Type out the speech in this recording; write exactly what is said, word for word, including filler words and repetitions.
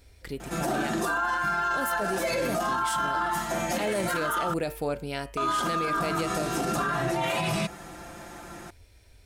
kritikáját. Az pedig neki is van. Ellenzi az é u reformját és nem ért egyet az